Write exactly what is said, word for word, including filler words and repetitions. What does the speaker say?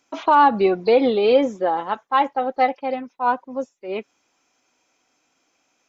Fábio, beleza? Rapaz, tava até querendo falar com você.